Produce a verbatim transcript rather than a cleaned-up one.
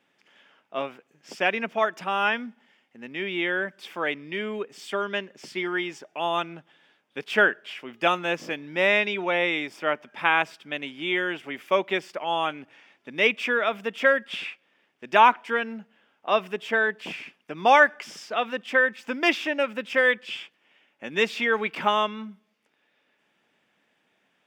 of setting apart time in the new year for a new sermon series on the church. We've done this in many ways throughout the past many years. We've focused on the nature of the church, the doctrine of the church, the marks of the church, the mission of the church. And this year we come